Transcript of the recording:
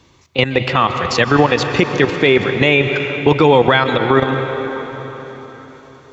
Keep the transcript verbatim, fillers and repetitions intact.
In the conference, everyone has picked their favorite name. We'll go around the room.